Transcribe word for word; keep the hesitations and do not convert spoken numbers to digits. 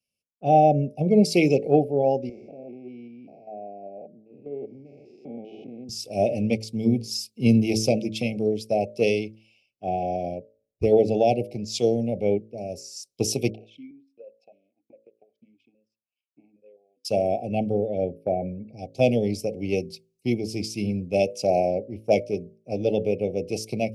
Um, I'm going to say that overall the uh, and mixed moods in the assembly chambers that day. Uh, there was a lot of concern about uh, specific issues that affected First Nations, and there was uh, a number of um, uh, plenaries that we had previously seen that uh, reflected a little bit of a disconnect